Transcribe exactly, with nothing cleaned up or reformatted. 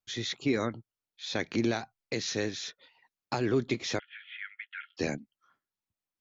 zizkion, Zakila ezez aldutik sartzen zion bitartean.